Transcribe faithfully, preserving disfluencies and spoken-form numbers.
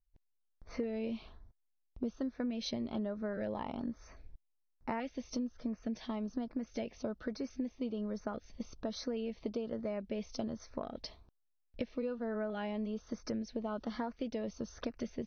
Three. Misinformation and over-reliance. A I systems can sometimes make mistakes or produce misleading results, especially if the data they are based on is flawed. If we over-rely on these systems without a healthy dose of skepticism